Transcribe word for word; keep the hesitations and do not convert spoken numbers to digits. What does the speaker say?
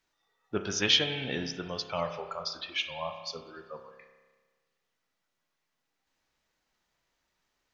The position is the most powerful constitutional office of the Republic.